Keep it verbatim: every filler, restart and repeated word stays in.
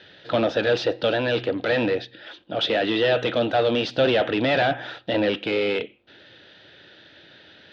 conocer el sector en el que emprendes. O sea, yo ya te he contado mi historia primera, en el que